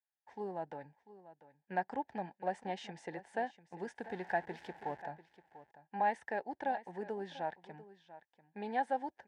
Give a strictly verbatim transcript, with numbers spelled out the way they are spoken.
ладонь. На крупном, лоснящемся лице выступили капельки пота. Майское утро выдалось жарким. «Меня зовут